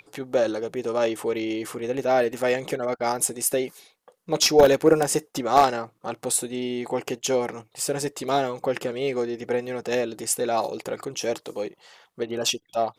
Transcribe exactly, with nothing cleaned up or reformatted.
più bella, capito? Vai fuori, fuori dall'Italia, ti fai anche una vacanza, ti stai... Ma ci vuole pure una settimana al posto di qualche giorno. Ti stai una settimana con qualche amico, ti, ti prendi un hotel, ti stai là oltre al concerto, poi vedi la città.